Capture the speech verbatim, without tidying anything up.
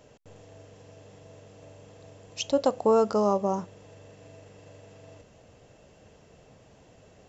что такое голова